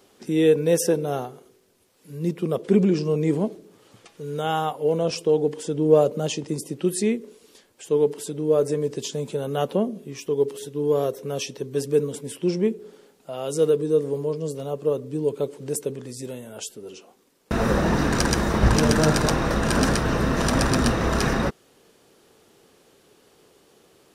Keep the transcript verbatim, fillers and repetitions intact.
тие не се на ниту на приближно ниво на она што го поседуваат нашите институции, што го поседуваат земјите членки на НАТО и што го поседуваат нашите безбедносни служби, а, за да бидат во можност да направат било какво дестабилизирање на нашата држава.